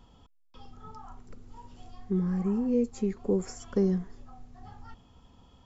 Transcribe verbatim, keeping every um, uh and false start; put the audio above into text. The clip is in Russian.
мария чайковская